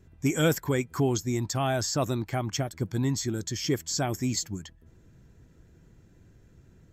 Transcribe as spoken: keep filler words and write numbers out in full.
The earthquake caused the entire southern Kamchatka Peninsula to shift southeastward.